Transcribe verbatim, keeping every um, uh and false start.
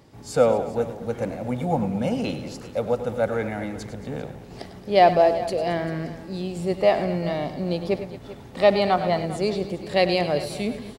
So, with, with an, were you amazed at what the veterinarians could do? Yeah, but um, ils étaient une, une équipe très bien organisée. J'ai été très bien reçue.